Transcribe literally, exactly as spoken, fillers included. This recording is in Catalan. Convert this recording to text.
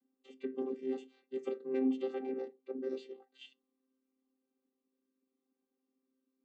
Les tecnologies i fragments de ganyiment també de sílex.